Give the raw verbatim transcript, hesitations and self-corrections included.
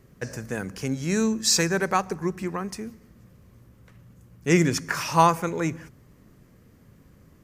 to them. Can you say that about the group you run to? You can just confidently